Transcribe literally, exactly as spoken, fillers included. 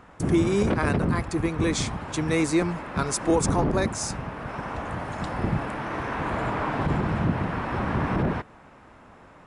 P E and Active English Gymnasium and a sports complex.